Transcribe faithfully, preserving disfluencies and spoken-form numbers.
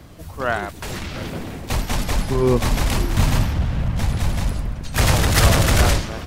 Oh crap. Ugh.